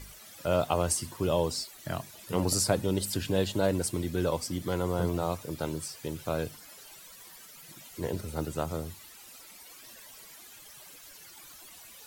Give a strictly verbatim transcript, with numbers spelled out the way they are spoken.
Äh, aber es sieht cool aus. Ja. Man muss es halt nur nicht zu schnell schneiden, dass man die Bilder auch sieht, meiner Meinung nach. Und dann ist es auf jeden Fall eine interessante Sache.